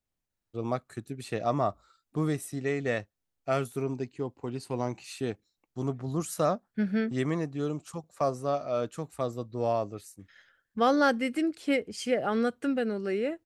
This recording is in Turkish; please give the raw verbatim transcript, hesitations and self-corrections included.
Kırılmak kötü bir şey ama bu vesileyle Erzurum'daki o polis olan kişi bunu bulursa Hı hı. yemin ediyorum çok fazla e, çok fazla dua alırsın. Valla dedim ki şey anlattım ben olayı.